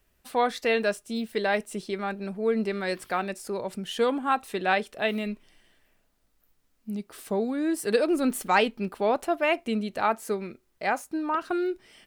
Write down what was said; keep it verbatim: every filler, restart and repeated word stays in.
vorstellen, dass die vielleicht sich jemanden holen, den man jetzt gar nicht so auf dem Schirm hat. Vielleicht einen Nick Foles oder irgend so einen zweiten Quarterback, den die da zum ersten machen.